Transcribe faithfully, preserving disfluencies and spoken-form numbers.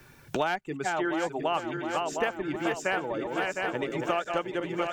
Black and Mysterio the lobby, Stephanie via satellite, and if you thought W W F